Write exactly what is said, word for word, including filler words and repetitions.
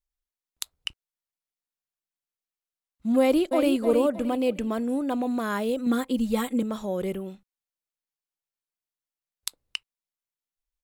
Mweri ũrĩ igũrũ, nduma nĩ ndumanu, namo maĩ ma iria nĩ mahoreru.